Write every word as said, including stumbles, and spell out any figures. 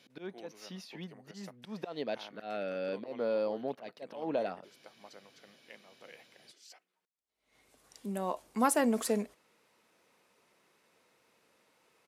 deux, quatre, six, huit, dix, douze derniers matchs. Là, euh, même euh, on monte à quatre ans. Ouh là là. No, masennuksen